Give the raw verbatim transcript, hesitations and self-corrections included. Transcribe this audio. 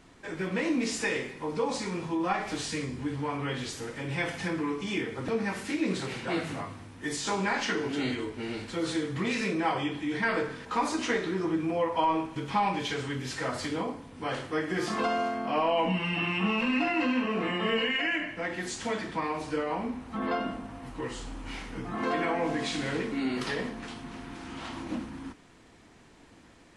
The main mistake of those even who like to sing with one register and have timbral ear but don't have feelings of the diaphragm. It's so natural to you. Mm-hmm. So as you're breathing now, you, you have it. Concentrate a little bit more on the poundage as we discussed, you know? Like, like this. Um, like it's twenty pounds down. Of course, in our own dictionary. Mm-hmm. Okay?